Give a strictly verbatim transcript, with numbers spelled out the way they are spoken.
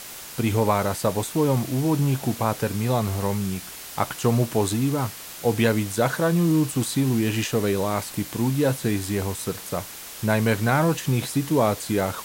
Prihovára sa vo svojom úvodníku páter Milan Hromník. A k čomu pozýva? Objaviť zachraňujúcu silu Ježišovej lásky prúdiacej z jeho srdca. Najmä v náročných situáciách